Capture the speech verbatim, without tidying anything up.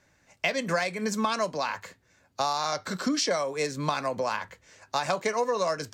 Ebon Dragon is mono black. Uh, Kakusho is mono black. Uh, Hellcat Overlord is